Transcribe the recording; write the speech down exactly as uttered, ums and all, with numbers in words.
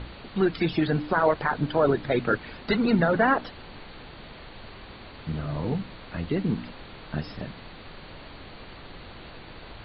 Blue tissues and flower pattern toilet paper. Didn't you know that? No, I didn't, I said.